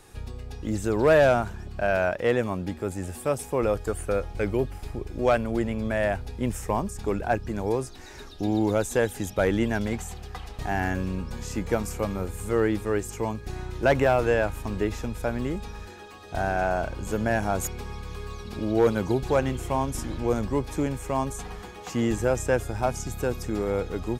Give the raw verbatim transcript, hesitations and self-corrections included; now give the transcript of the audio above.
It's a rare uh, element because it's the first fall out of a, a Group one winning mare in France called Alpine Rose, who herself is by Linamix, and she comes from a very, very strong Lagardère Foundation family. Uh, the mare has won a Group one in France, won a Group two in France. She is herself a half-sister to a, a Group